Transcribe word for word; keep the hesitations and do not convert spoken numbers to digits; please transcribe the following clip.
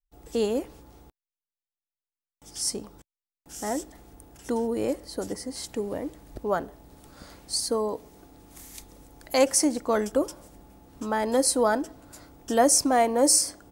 A, C and two A, so this is two and one. So x is equal to minus one plus minus